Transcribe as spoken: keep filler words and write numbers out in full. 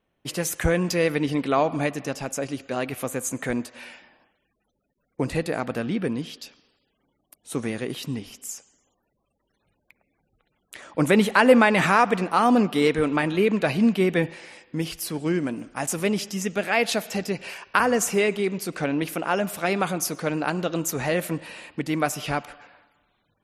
ich das könnte, wenn ich einen Glauben hätte, der tatsächlich Berge versetzen könnte, und hätte aber der Liebe nicht, so wäre ich nichts. Und wenn ich alle meine Habe den Armen gebe und mein Leben dahin gebe, mich zu rühmen, also wenn ich diese Bereitschaft hätte, alles hergeben zu können, mich von allem freimachen zu können, anderen zu helfen mit dem, was ich habe,